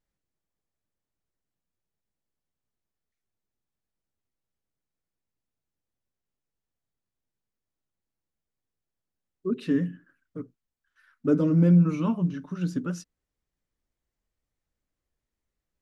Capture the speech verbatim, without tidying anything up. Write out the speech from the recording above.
Ok. Euh, Bah, dans le même genre, du coup, je sais pas si